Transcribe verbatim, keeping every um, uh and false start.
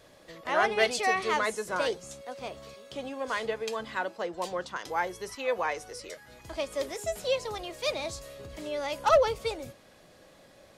And I I'm ready sure to do my designs. Okay. Can you remind everyone how to play one more time? Why is this here? Why is this here? Okay, so this is here, so when you finish, and you're like, oh, I finished.